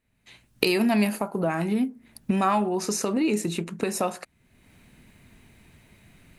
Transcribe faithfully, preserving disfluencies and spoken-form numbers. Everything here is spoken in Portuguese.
Eu, na minha faculdade, mal ouço sobre isso. Tipo, o pessoal fica